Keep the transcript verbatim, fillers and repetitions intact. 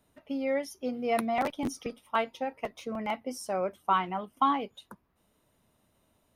He appears in the American Street Fighter cartoon episode "Final Fight".